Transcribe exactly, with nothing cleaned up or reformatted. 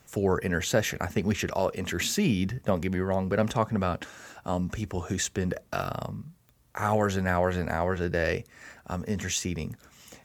for intercession. I think we should all intercede, don't get me wrong, but I'm talking about um, people who spend um, hours and hours and hours a day um, interceding.